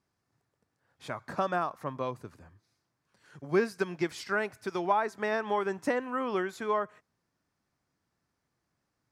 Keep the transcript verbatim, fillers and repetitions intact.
shall come out from both of them. Wisdom gives strength to the wise man more than ten rulers who are